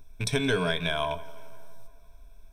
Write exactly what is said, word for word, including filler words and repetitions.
Tinder right now.